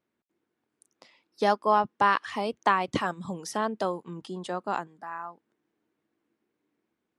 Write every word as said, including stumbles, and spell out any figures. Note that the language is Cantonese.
有個亞伯喺大潭紅山道唔見左個銀包